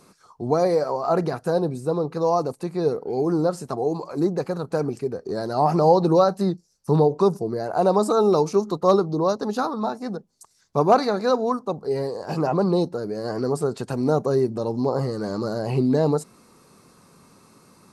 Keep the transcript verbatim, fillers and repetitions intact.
وارجع تاني بالزمن كده واقعد افتكر واقول لنفسي طب اقوم ليه الدكاتره بتعمل كده؟ يعني هو احنا هو دلوقتي في موقفهم، يعني انا مثلا لو شفت طالب دلوقتي مش هعمل معاه كده. فبرجع كده بقول طب يعني احنا عملنا ايه؟ طيب يعني احنا مثلا شتمناه؟ طيب ضربناه؟ هنا ما هناه مثلا؟